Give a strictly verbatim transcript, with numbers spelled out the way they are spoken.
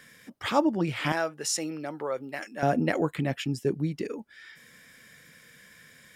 probably have the same number of net, uh, network connections that we do.